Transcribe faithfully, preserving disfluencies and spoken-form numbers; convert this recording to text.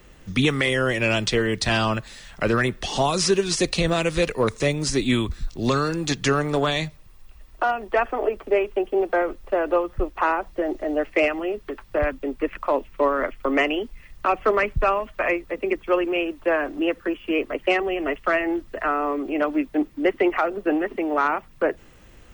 be a mayor in an Ontario town. Are there any positives that came out of it or things that you learned during the way? Um, definitely today, thinking about uh, those who have passed and, and their families. It's uh, been difficult for uh, for many. Uh, for myself, I, I think it's really made uh, me appreciate my family and my friends. Um, you know, we've been missing hugs and missing laughs, but